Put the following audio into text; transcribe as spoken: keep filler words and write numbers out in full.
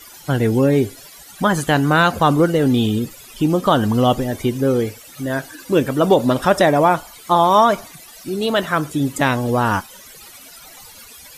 มาเลยเว้ยมหัศจรรย์มากความรวดเร็วนี้ที่เมื่อก่อนมึงรอเป็นอาทิตย์เลยนะเหมือนกับระบบมันเข้าใจแล้วว่าอ๋อนี่มันทำจริงจังว่ะ